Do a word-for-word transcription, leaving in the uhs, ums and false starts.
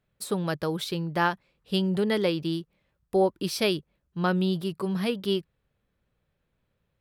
ꯑꯃꯁꯨꯡ ꯃꯇꯧꯁꯤꯡꯗ ꯍꯤꯡꯗꯨꯅ ꯂꯩꯔꯤ, ꯄꯣꯞ ꯏꯁꯩ, ꯃꯃꯤꯒꯤ ꯀꯨꯝꯍꯩꯒꯤ